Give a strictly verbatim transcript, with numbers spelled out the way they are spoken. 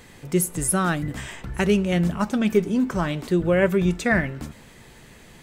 this design, adding an automated incline to wherever you turn.